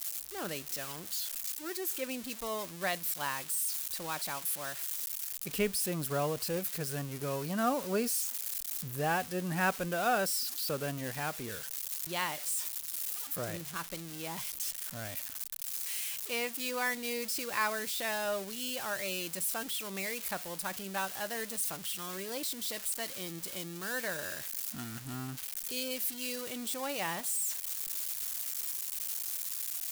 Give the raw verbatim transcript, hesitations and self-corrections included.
No, they don't. We're just giving people red flags to watch out for. It keeps things relative, because then you go, you know, at least that didn't happen to us, so then you're happier. Yet. Right. Didn't happen yet. Right. If you are new to our show, we are a dysfunctional married couple talking about other dysfunctional relationships that end in murder. Mm-hmm. If you enjoy us,